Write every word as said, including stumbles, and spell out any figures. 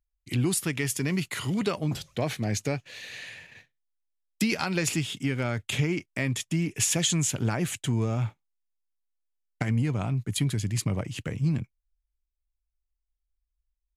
illustre Gäste, nämlich Kruder und Dorfmeister, die anlässlich ihrer K and D Sessions Live Tour bei mir waren, beziehungsweise diesmal war ich bei ihnen.